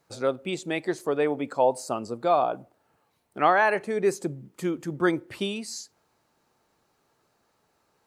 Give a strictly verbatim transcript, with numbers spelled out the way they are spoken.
Blessed are the peacemakers, for they will be called sons of God. And our attitude is to, to, to bring peace